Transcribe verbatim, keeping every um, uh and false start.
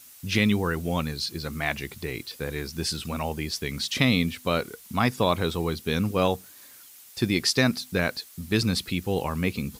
January first is, is a magic date. That is, this is when all these things change. But my thought has always been, well, to the extent that business people are making